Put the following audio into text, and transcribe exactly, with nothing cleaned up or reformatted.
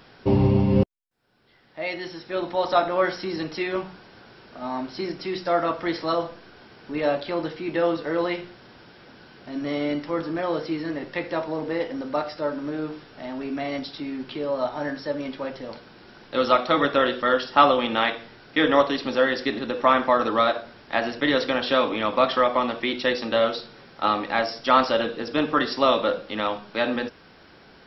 Hey, this is Feel the Pulse Outdoors Season two. Um, season two started off pretty slow. We uh, killed a few does early, and then towards the middle of the season it picked up a little bit and the bucks started to move, and we managed to kill a one hundred seventy inch whitetail. It was October thirty-first, Halloween night. Here in Northeast Missouri, it's getting to the prime part of the rut. As this video is going to show, you know, bucks are up on their feet chasing does. Um, as John said, it, it's been pretty slow, but you know, we haven't been